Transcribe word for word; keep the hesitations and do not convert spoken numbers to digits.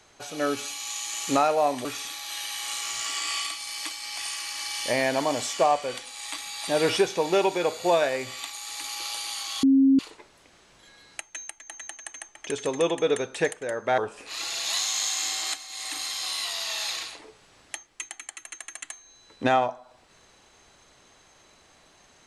fasteners, nylon bars, and I'm going to stop it. Now there's just a little bit of play, just a little bit of a tick there back. Now